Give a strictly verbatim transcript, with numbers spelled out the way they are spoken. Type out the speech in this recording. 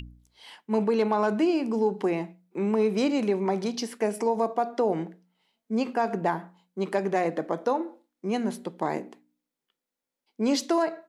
Мы были молодые и глупые. Мы верили в магическое слово «потом». Никогда, никогда это «потом» не наступает. Ничто